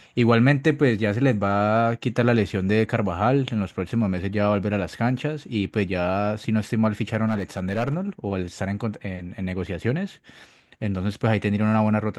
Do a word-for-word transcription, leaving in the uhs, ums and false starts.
Igualmente, pues ya se les va a quitar la lesión de Carvajal, en los próximos meses ya va a volver a las canchas y pues ya, si no estoy mal, ficharon a Alexander Arnold o al estar en, con- en- en negociaciones, entonces pues ahí tendrían una buena rotación.